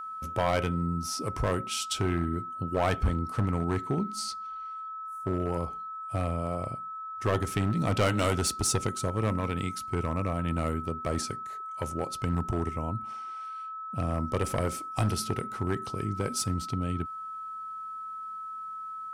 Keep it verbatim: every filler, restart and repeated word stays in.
Biden's approach to wiping criminal records for uh, drug offending. I don't know the specifics of it. I'm not an expert on it. I only know the basic of what's been reported on. Um, but if I've understood it correctly, that seems to me to